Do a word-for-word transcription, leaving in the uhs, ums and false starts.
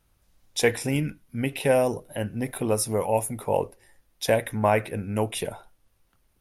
Jacqueline, Michael and Nicholas were often called Jack, Mike and Nokia.